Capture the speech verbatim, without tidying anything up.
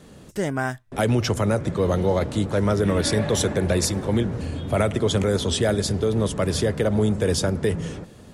tema. Hay mucho fanático de Van Gogh aquí, hay más de novecientos setenta y cinco mil fanáticos en redes sociales, entonces nos parecía que era muy interesante